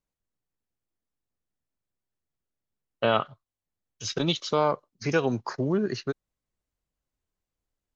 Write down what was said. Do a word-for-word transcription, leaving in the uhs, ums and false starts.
Ja, das finde ich zwar wiederum cool. Ich